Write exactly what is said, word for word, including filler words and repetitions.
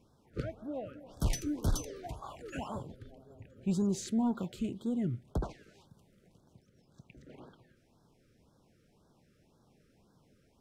He's in the smoke. I can't get him.